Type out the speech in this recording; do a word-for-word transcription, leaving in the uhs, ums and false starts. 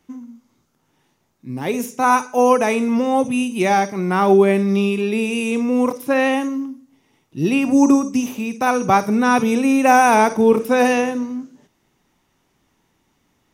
Naizta orain mobilak nauen nili murtzen, liburu digital bat nabil irakurtzen.